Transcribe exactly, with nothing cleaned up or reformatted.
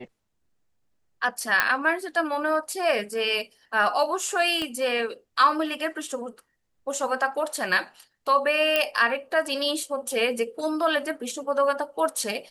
আচ্ছা, আমার যেটা মনে হচ্ছে যে আহ, অবশ্যই যে আওয়ামী লীগের পৃষ্ঠপোষকতা করছে না। তবে আরেকটা জিনিস হচ্ছে যে কোন দলের যে পৃষ্ঠপোষকতা করছে